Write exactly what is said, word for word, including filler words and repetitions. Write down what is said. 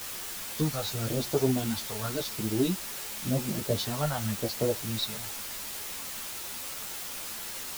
Totes les restes humanes trobades Produí no encaixaven en aquesta definició.